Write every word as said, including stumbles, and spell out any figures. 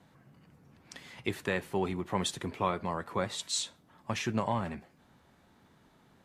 If therefore he would promise to comply with my requests, I should not iron him.